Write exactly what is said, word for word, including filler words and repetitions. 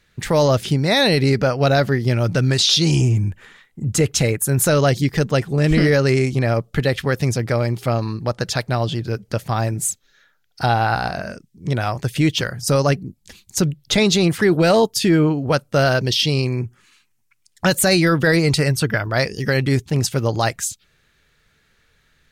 control of humanity, but whatever, you know, the machine dictates. And so like you could like linearly, you know, predict where things are going from what the technology de- defines, uh, you know, the future. So like, so changing free will to what the machine, let's say you're very into Instagram, right? You're going to do things for the likes.